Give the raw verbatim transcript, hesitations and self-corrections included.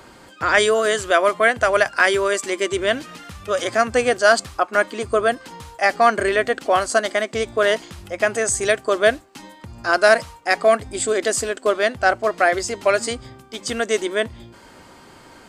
IOS ব্যবহার করেন তাহলে আইওএস লিখে দিবেন। তো এখান থেকে জাস্ট আপনারা ক্লিক করবেন অ্যাকাউন্ট রিলেটেড কনসার্ন, এখানে ক্লিক করে এখান থেকে সিলেক্ট করবেন আদার অ্যাকাউন্ট ইস্যু, এটা সিলেক্ট করবেন। তারপর প্রাইভেসি পলিসি টিক চিহ্ন দিয়ে দিবেন।